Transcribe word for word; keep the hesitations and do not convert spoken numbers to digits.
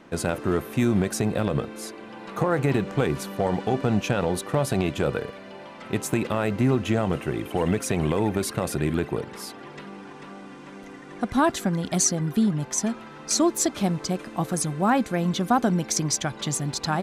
as after a few mixing elements. Corrugated plates form open channels crossing each other. It's the ideal geometry for mixing low viscosity liquids. Apart from the S M V mixer, Sulzer Chemtech offers a wide range of other mixing structures and types